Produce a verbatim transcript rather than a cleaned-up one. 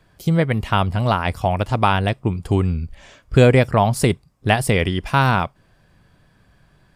ที่ไม่เป็นธรรมทั้งหลายของรัฐบาลและกลุ่มทุนเพื่อเรียกร้องสิทธิและเสรีภาพ